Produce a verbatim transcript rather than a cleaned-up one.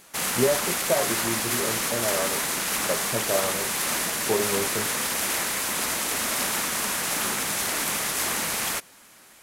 The active site is usually anionic, like cationic, formation.